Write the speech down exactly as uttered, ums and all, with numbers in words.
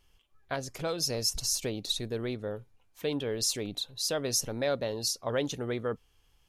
As the closest street to the river, Flinders Street, serviced Melbourne's original river.